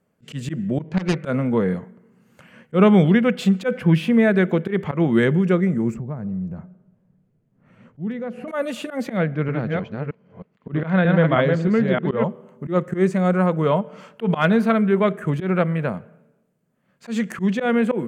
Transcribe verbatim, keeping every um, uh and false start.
지키지 못하겠다는 거예요. 여러분, 우리도 진짜 조심해야 될 것들이 바로 외부적인 요소가 아닙니다. 우리가 수많은 신앙생활들을 하죠. 우리가 하나님의 말씀을 듣고요. 우리가 교회 생활을 하고요. 또 많은 사람들과 교제를 합니다. 사실 교제하면서